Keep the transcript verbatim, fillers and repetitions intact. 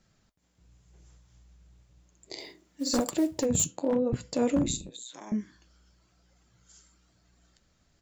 закрытая школа второй сезон